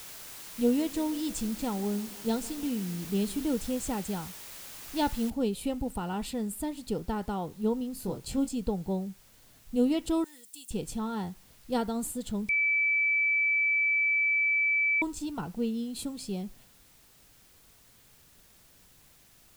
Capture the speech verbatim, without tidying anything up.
纽约州疫情降温，阳性率已连续六天下降。亚平会宣布法拉盛三十九大道游民所秋季动工。纽约周日地铁枪案，亚当斯从攻击马桂英凶嫌。